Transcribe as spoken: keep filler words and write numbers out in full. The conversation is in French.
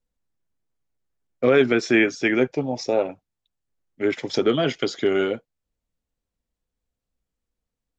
Ouais, bah c'est c'est exactement ça. Mais je trouve ça dommage parce que